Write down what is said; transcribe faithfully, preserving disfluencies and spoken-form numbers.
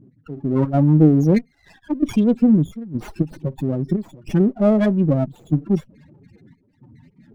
olandese, ha deciso che il suo rischio rispetto ad altri social era diverso.